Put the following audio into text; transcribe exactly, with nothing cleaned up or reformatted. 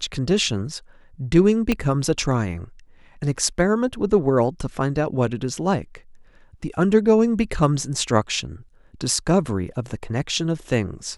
conditions, doing becomes a trying, an experiment with the world to find out what it is like. The undergoing becomes instruction, discovery of the connection of things.